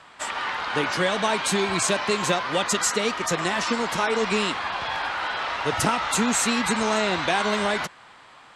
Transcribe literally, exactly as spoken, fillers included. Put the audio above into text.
They trail by two. We set things up. What's at stake? It's a national title game. The top two seeds in the land battling right